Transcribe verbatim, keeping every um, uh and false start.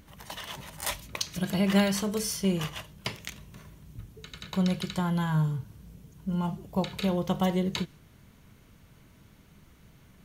Para carregar é só você conectar na numa qualquer outro aparelho que